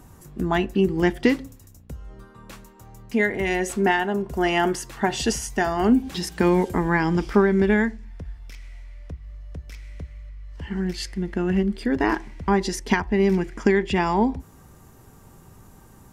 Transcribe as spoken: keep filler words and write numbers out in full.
might be lifted. Here is Madam Glam's Precious Stone. Just go around the perimeter. And we're just gonna go ahead and cure that. I just cap it in with clear gel.